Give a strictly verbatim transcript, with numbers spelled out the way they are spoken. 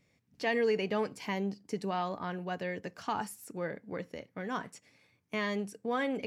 generally they don't tend to dwell on whether the costs were worth it or not. And one